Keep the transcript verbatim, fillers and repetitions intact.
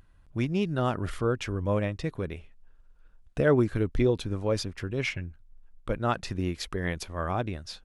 We need not refer to remote antiquity. There we could appeal to the voice of tradition, but not to the experience of our audience.